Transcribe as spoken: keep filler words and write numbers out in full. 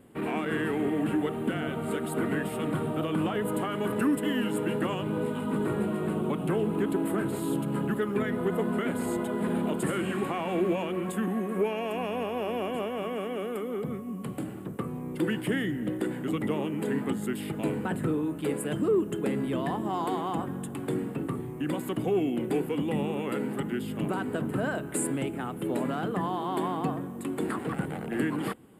I owe you a dad's explanation that a lifetime of duty's begun. But don't get depressed, you can rank with the best. I'll tell you how one to one. To be king is a daunting position. But who gives a hoot when you're hot? He must uphold both the law and tradition. But the perks make up for the lot. In